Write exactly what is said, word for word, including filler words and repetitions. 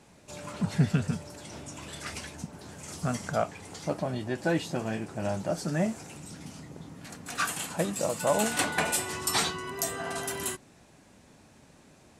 なんか外に出たい人がいるから出すね。はい、どうぞ。